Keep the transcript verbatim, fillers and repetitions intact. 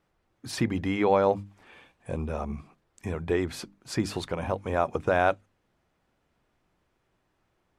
C B D oil, and um, you know Dave Cecil's going to help me out with that.